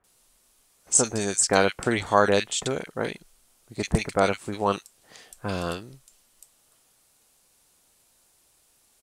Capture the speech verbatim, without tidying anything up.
something that's got a pretty hard edge to it, right? We could think about if we want um,